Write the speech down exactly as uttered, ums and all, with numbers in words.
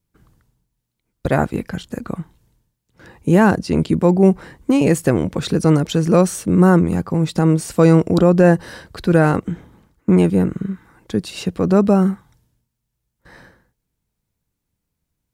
Prawie każdego. Ja, dzięki Bogu, nie jestem upośledzona przez los, mam jakąś tam swoją urodę, która, nie wiem, czy ci się podoba?